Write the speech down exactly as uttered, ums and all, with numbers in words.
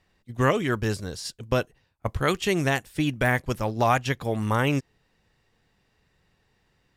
you grow your business, but approaching that feedback with a logical mind